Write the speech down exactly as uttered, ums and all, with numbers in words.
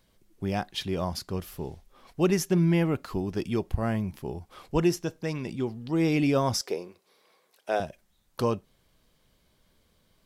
we actually ask God for? What is the miracle that you're praying for? What is the thing that you're really asking uh, God